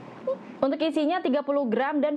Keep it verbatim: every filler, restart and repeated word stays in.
Untuk isinya tiga puluh gram dan